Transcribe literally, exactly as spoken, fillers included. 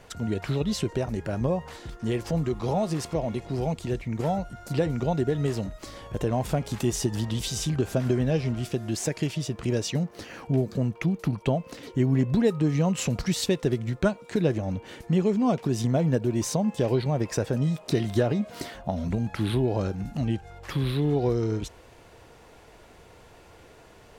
Ce qu'on lui a toujours dit, ce père n'est pas mort, et elle fonde de grands espoirs en découvrant qu'il a une, grand, qu'il a une grande et belle maison. Va-t-elle enfin quitter cette vie difficile de femme de ménage, une vie faite de sacrifices et de privations, où on compte tout, tout le temps, et où les boulettes de viande sont plus faites avec du pain que de la viande. Mais revenons à Cosima, une adolescente qui a rejoint avec sa famille Caligari, en, donc toujours, euh, on est toujours... Euh,